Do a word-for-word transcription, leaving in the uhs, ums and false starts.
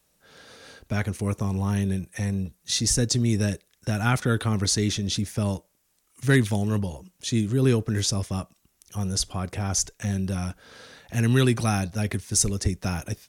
back and forth online. And, and she said to me that, that after our conversation, she felt very vulnerable. She really opened herself up on this podcast. And, uh, and I'm really glad that I could facilitate that. I, th-